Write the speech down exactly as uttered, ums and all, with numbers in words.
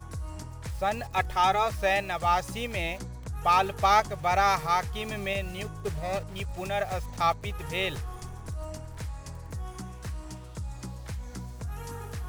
सन अठारह सए नबासीमे पाल्पाक बड़ा हाकिममे नियुक्त भऽ ई पुनर्स्थापित भेल।